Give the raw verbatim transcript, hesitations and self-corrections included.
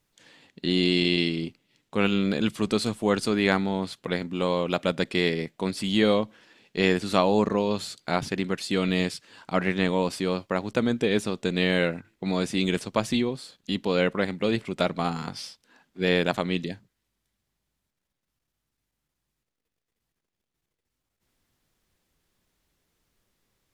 Y con el, el frutoso esfuerzo, digamos, por ejemplo, la plata que consiguió eh, de sus ahorros, hacer inversiones, abrir negocios, para justamente eso, tener, como decir, ingresos pasivos y poder, por ejemplo, disfrutar más de la familia.